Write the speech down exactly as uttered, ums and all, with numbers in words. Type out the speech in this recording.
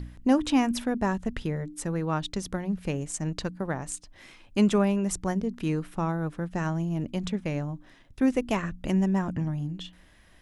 No chance for a bath appeared, so we washed his burning face and took a rest, enjoying the splendid view far over valley and intervale through the gap in the mountain range.